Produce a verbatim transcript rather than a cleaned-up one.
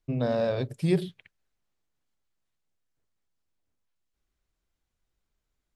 آه، كتير.